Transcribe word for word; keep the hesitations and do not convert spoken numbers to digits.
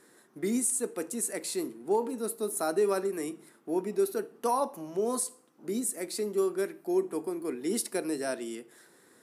बीस से पच्चीस एक्सचेंज, वो भी दोस्तों सादे वाली नहीं, वो भी दोस्तों टॉप मोस्ट बीस एक्सचेंज जो अगर कोड टोकन को लिस्ट करने जा रही है